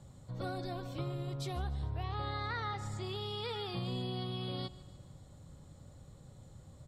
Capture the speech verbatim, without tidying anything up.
For the future I see.